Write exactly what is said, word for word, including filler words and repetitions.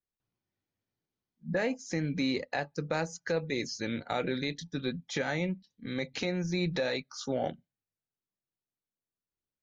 Dikes in the Athabasca Basin are related to the giant Mackenzie Dyke Swarm.